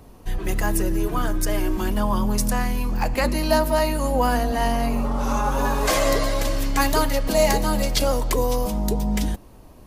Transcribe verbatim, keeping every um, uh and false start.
Make I tell you one time, I know I waste time. I get the love for you while I I know they play, I know they choke.